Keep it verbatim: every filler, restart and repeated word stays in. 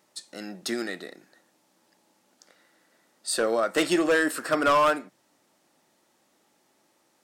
in Dunedin. So uh, thank you to Larry for coming on.